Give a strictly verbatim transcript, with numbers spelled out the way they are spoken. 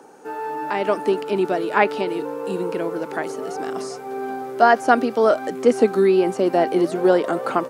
I don't think anybody, I can't even get over the price of this mouse. But some people disagree and say that it is really uncomfortable.